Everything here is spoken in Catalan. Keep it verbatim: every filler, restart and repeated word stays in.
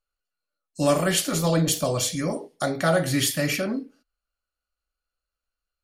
Les restes de la instal·lació encara existeixen.